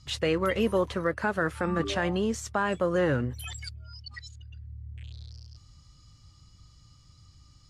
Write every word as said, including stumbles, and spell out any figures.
they were able to recover from the Chinese spy balloon.